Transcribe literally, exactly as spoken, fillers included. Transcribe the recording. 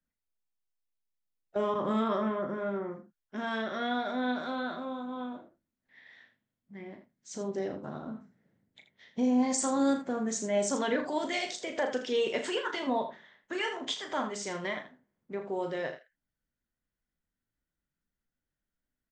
うんうんうんうん。うんうんうんうんうん。ね、そうだよな。ええ、そうだったんですね。その旅行で来てた時、え、冬でも、冬も来てたんですよね。旅行で。